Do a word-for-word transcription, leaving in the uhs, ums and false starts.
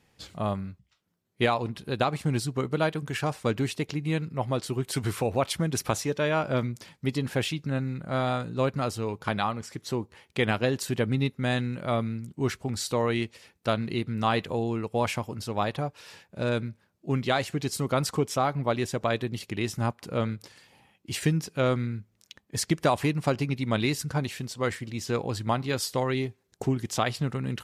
Ähm, ja, und äh, da habe ich mir eine super Überleitung geschafft, weil durchdeklinieren, nochmal zurück zu Before Watchmen, das passiert da ja, ähm, mit den verschiedenen äh, Leuten, also keine Ahnung, es gibt so generell zu der Minuteman ähm, Ursprungsstory, dann eben Night Owl, Rorschach und so weiter. Ähm, und ja, ich würde jetzt nur ganz kurz sagen, weil ihr es ja beide nicht gelesen habt, ähm, ich finde, ähm, es gibt da auf jeden Fall Dinge, die man lesen kann. Ich finde zum Beispiel diese Ozymandias-Story cool gezeichnet und